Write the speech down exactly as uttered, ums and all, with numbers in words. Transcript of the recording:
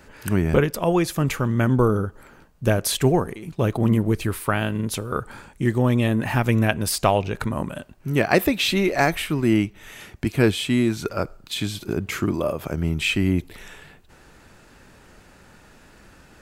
Oh, yeah. But it's always fun to remember that story, like when you're with your friends or you're going in having that nostalgic moment. Yeah, I think she actually, because she's a, she's a true love. I mean, she